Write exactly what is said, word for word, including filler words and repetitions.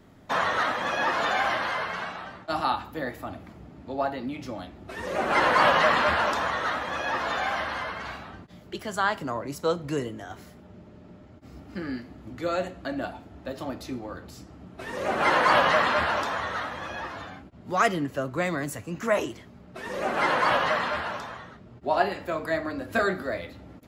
Aha, very funny. Well, why didn't you join? Because I can already spell good enough. Hmm, good enough. That's only two words. Well, I didn't fail grammar in second grade. Well, I didn't fail grammar in the third grade.